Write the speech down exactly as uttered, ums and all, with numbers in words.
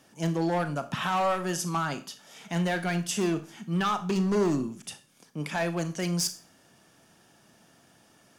in the Lord and the power of his might. And they're going to not be moved, okay, when things